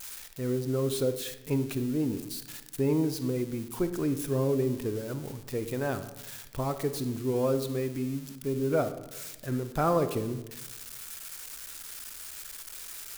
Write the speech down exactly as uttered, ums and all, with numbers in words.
There is no such inconvenience. Things may be quickly thrown into them or taken out. Pockets and drawers may be fitted up, and the palanquin